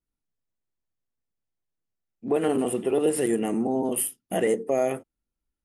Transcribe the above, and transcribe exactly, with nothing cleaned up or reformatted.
Bueno, nosotros desayunamos arepa